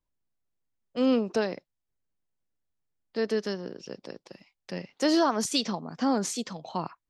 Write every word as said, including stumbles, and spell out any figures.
嗯，对，对对对对对对对对对，这就是他们系统嘛，他们系统化。